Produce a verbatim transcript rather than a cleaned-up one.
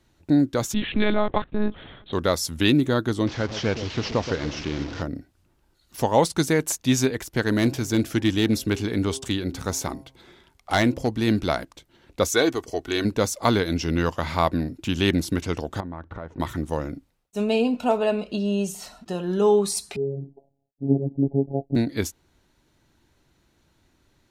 dass sie schneller backen, sodass weniger gesundheitsschädliche Stoffe entstehen können. Vorausgesetzt, diese Experimente sind für die Lebensmittelindustrie interessant. Ein Problem bleibt. Dasselbe Problem, das alle Ingenieure haben, die Lebensmitteldrucker marktreif machen wollen. The main problem is the low speed. Ist